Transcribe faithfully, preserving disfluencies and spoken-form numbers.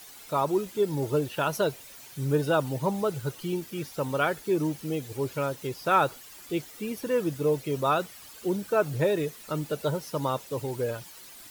काबुल के मुगल शासक मिर्ज़ा मुहम्मद हकीम की सम्राट के रूप में घोषणा के साथ एक तीसरे विद्रोह के बाद उनका धैर्य अंततः समाप्त हो गया।